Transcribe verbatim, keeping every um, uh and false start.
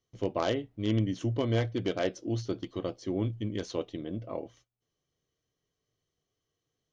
Vorbei nehmen die Supermärkte bereits Osterdekoration in ihr Sortiment auf.